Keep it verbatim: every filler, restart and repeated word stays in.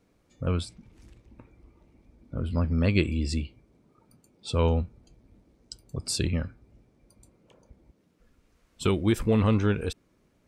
That was that was like mega easy. So let's see here. So with one hundred